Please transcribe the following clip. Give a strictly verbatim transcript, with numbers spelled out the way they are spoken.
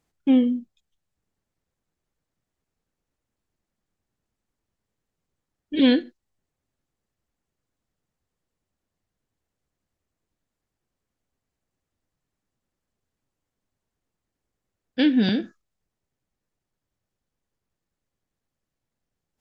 Hum. Hum. Uhum.